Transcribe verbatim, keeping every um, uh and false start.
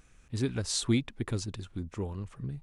Is it less sweet because it is withdrawn from me?